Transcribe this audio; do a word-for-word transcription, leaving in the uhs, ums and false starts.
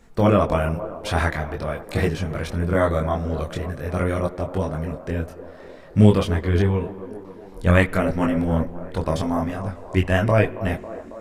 todella paljon sähäkämpi toi kehitysympäristö nyt reagoimaan muutoksiin, että ei tarvitse odottaa puolta minuuttia, että muutos näkyy sivulla. Ja veikkaan, että moni muu on tota samaa mieltä. Viteen tai ne